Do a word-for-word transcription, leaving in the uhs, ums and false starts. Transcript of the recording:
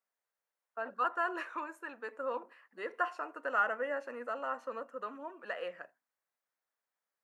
فالبطل وصل بيتهم بيفتح شنطة العربية عشان يطلّع شنط هدومهم، لقاها.